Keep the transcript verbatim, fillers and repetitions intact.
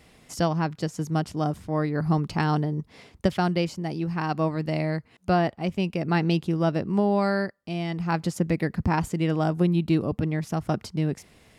still have just as much love for your hometown and the foundation that you have over there. But I think it might make you love it more and have just a bigger capacity to love when you do open yourself up to new experiences.